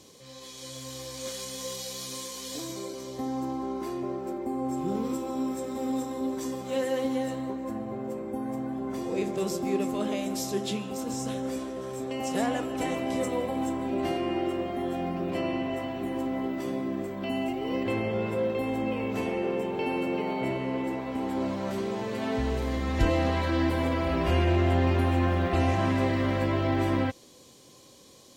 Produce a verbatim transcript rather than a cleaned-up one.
Yeah, yeah. Wave those beautiful hands to Jesus. Tell him thank you, Lord.